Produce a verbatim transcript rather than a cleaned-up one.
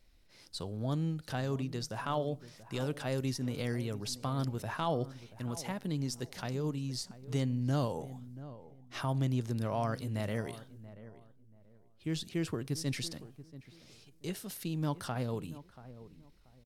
So one coyote does the howl, the other coyotes in the area respond with a howl, and what's happening is the coyotes then know how many of them there are in that area. Here's, here's where it gets interesting. If a female coyote